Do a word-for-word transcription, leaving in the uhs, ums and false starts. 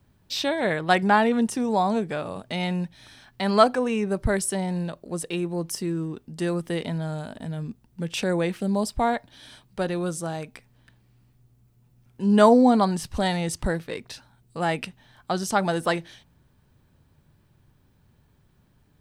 Sure, like not even too long ago. And and luckily the person was able to deal with it in a in a mature way for the most part. But it was like no one on this planet is perfect. Like I was just talking about this, like